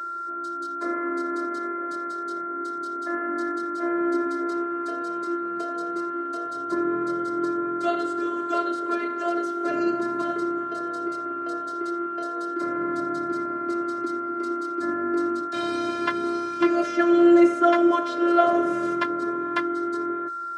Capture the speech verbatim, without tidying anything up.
Shown me so much love.